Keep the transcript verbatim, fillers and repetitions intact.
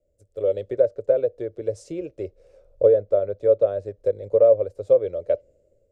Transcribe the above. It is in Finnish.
niin pitäisikö tälle tyypille silti ojentaa nyt jotain sitten niin kuin rauhallista sovinnon kättä?